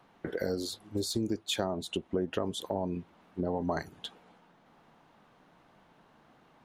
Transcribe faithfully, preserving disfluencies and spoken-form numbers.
as missing the chance to play drums on Nevermind.